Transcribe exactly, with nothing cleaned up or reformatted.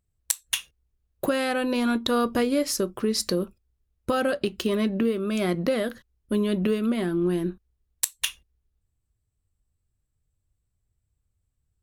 Kwero nino too pa Yesu Kristo poto i kine dwe me adek onyo dwe me angwen.